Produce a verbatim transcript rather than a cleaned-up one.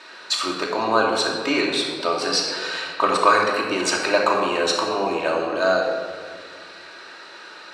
disfrute como de los sentidos. Entonces, conozco gente que piensa que la comida es como ir a una